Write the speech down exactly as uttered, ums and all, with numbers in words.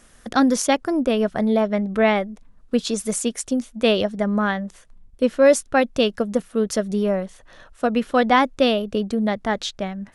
But on the second day of unleavened bread, which is the sixteenth day of the month, they first partake of the fruits of the earth, for before that day they do not touch them.